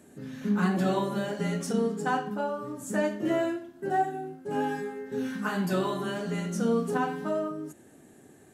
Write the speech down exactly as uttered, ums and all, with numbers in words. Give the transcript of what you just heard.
And all the little tadpoles said no, no, no. And all the little tadpoles